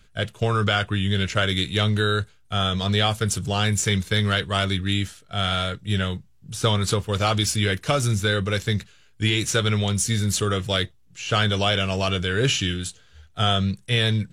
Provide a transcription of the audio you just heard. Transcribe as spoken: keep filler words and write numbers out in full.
At cornerback, were you going to try to get younger? Um, on the offensive line, same thing, right? Riley Reiff, uh, you know, so on and so forth. Obviously, you had Cousins there, but I think the eight seven and one season sort of like shined a light on a lot of their issues. Um, and